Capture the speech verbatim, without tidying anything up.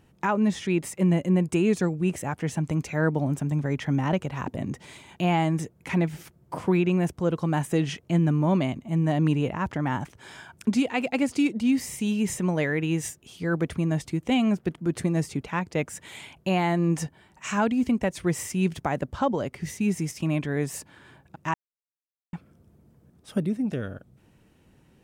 out in the streets in the in the days or weeks after something terrible and something very traumatic had happened, and kind of creating this political message in the moment, in the immediate aftermath. Do you, I, I guess do you do you see similarities here between those two things, but between those two tactics, and how do you think that's received by the public who sees these teenagers? At- so I do think there